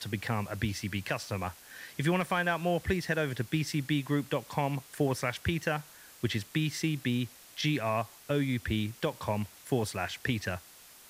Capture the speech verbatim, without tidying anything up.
to become a B C B customer. If you want to find out more, please head over to bcbgroup.com forward slash Peter, which is bcbgroup.com forward slash Peter.